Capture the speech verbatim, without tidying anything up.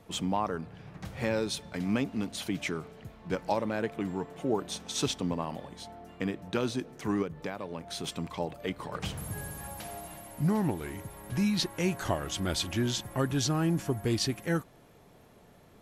Modern has a maintenance feature that automatically reports system anomalies, and it does it through a data link system called A C A R S. Normally, these A C A R S messages are designed for basic air